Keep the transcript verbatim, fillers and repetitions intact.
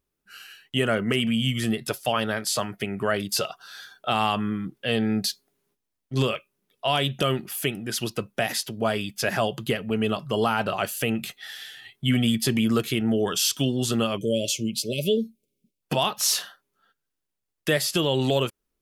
you know, maybe using it to finance something greater. Um, and look, I don't think this was the best way to help get women up the ladder. I think you need to be looking more at schools and at a grassroots level, but there's still a lot of